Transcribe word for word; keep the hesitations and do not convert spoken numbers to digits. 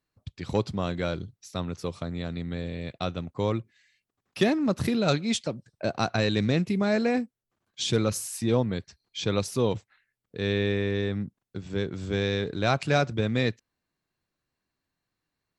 פתיחות מעגל, סתם לצורך העניין עם אדם קול, כן מתחיל להרגיש את האלמנטים האלה של הסיומת, של הסוף, ולאט לאט באמת,